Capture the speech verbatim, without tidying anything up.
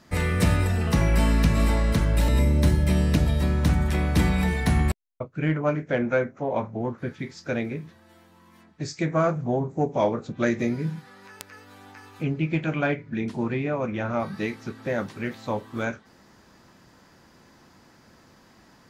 Upgrade वाली pen drive को आप बोर्ड पे फिक्स करेंगे। इसके बाद बोर्ड को पावर सप्लाई देंगे। इंडिकेटर लाइट ब्लिंक हो रही है और यहाँ आप देख सकते हैं अपग्रेड सॉफ्टवेयर